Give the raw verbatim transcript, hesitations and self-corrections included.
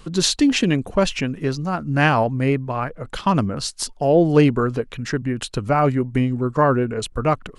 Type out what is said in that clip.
The distinction in question is not now made by economists, all labor that contributes to value being regarded as productive.